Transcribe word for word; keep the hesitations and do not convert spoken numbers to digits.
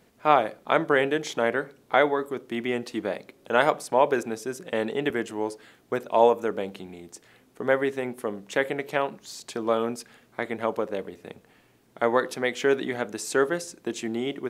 Hi, I'm Brandon Schneider. I work with B B and T Bank, and I help small businesses and individuals with all of their banking needs. From everything from checking accounts to loans, I can help with everything. I work to make sure that you have the service that you need with